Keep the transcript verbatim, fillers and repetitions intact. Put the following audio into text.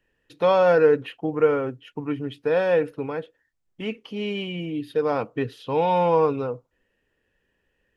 história, descubra, descubra os mistérios e tudo mais. Pique, sei lá, Persona,